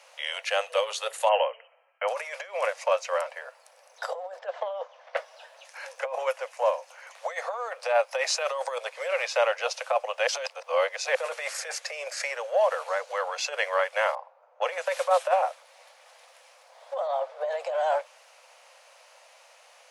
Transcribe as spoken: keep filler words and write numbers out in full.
Huge and those that followed. Now, what do you do when it floods around here? Go with the flow. Go with the flow. We heard that they said over in the community center just a couple of days ago that there's going to be fifteen feet of water right where we're sitting right now. What do you think about that? Well, I better get out